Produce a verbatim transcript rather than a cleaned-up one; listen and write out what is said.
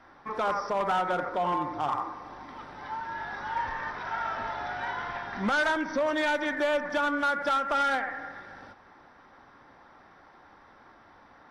का सौदागर कौन था? मैडम सोनिया जी देश जानना चाहता है